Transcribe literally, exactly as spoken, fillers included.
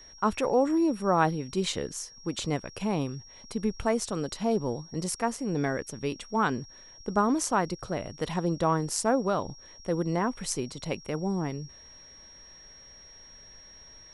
After ordering a variety of dishes, which never came, to be placed on the table and discussing the merits of each one, the Barmecide declared that having dined so well, they would now proceed to take their wine.